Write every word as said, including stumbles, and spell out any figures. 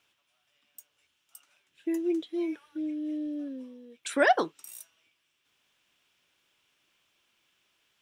seventeen. True.